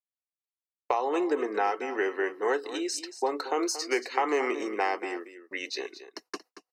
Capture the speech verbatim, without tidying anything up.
Following the Minabe River northeast, one comes to the Kamim-Inabe region.